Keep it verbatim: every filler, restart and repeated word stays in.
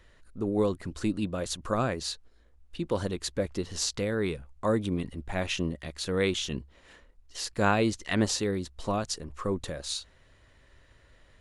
the world completely by surprise. People had expected hysteria, argument, and passionate exhortation, disguised emissaries, plots, and protests.